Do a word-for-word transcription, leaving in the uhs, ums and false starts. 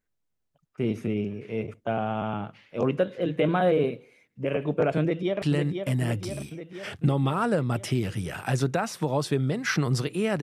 Sí, sí, está. Ahorita el tema de, de recuperación de tierra. Energie. Normale Materie, also das, woraus wir Menschen unsere Erde